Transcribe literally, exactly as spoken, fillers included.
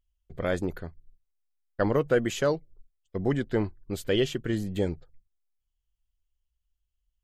праздника. Камрот обещал, что будет им настоящий президент.